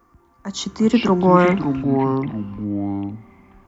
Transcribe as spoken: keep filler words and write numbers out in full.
а четыре другое